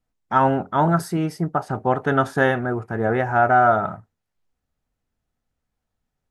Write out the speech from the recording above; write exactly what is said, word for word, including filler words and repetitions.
Aún, aún así, sin pasaporte, no sé, me gustaría viajar a,